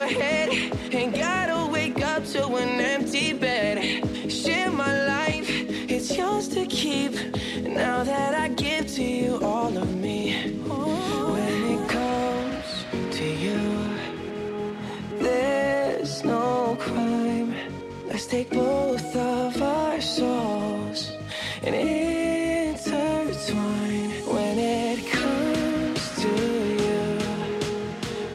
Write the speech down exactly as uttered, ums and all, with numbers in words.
Head ain't gotta wake up to an empty bed. Share my life, it's yours to keep. Now that I give to you all of me. When it comes to you, there's no crime. Let's take both of our souls and intertwine. When it comes to you,